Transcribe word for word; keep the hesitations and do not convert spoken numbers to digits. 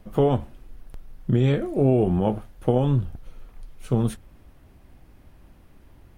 på med åmopon som